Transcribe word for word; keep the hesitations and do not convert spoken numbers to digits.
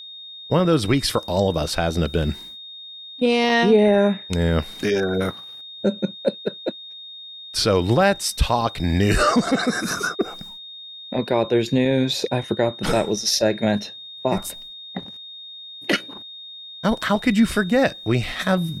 One of those weeks for all of us, hasn't it been? Yeah. Yeah. Yeah. Yeah. So let's talk news. Oh God, there's news. I forgot that that was a segment. Fuck. How, how could you forget? We have